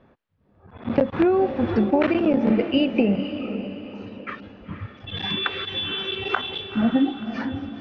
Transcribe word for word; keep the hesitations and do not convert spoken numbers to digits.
The proof of the pudding is in the eating.